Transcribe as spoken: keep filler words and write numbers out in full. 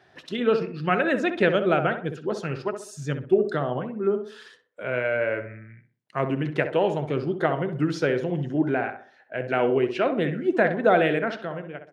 OK, là, je, je m'en allais dire Kevin Labanc, mais tu vois, c'est un choix de sixième tour quand même, là. Euh, en deux mille quatorze, donc il a joué quand même deux saisons au niveau de la, de la O H L, mais lui est arrivé dans la L N H quand même rapidement.